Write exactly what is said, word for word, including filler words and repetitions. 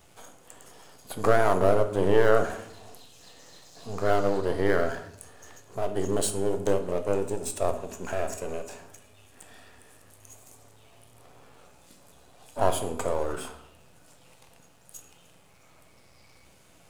It's ground right up to here and ground over to here. Might be missing a little bit, but I bet it didn't stop it from hafting it. Awesome colors.